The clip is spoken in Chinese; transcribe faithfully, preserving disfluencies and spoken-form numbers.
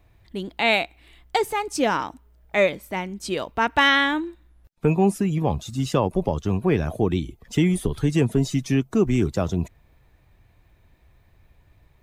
零二二三九二三九八八。本公司以往之绩效不保证未来获利，且与所推荐分析之个别有价证